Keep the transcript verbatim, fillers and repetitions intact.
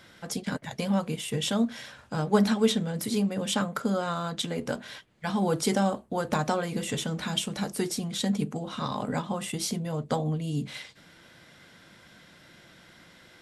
经常打电话给学生，呃，问他为什么最近没有上课啊之类的。然后我接到我打到了一个学生，他说他最近身体不好，然后学习没有动力，